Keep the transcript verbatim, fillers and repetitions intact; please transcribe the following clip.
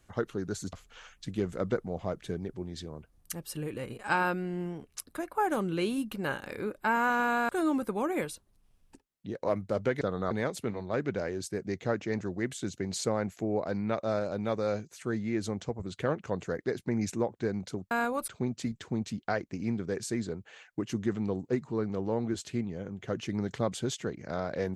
hopefully this is to give a bit more hope to Netball New Zealand. Absolutely. Um, quite quiet on league now. Uh, what's going on with the Warriors? Yeah, um, the biggest announcement on Labour Day is that their coach Andrew Webster has been signed for an- uh, another three years on top of his current contract. That's mean he's locked in until uh, what's... twenty twenty-eight, the end of that season, which will give him the equaling the longest tenure in coaching in the club's history. Uh, and